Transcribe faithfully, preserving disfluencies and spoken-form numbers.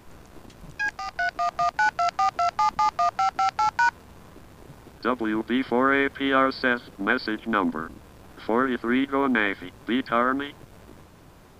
W B four A P R says message number forty-three Go Navy. Beat Army.